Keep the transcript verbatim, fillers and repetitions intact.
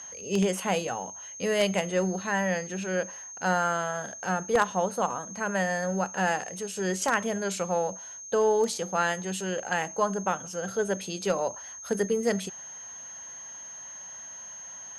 一些菜肴，因为感觉武汉人就是呃呃比较豪爽，他们晚呃就是夏天的时候都喜欢就是哎光着膀子喝着啤酒，喝着冰镇啤。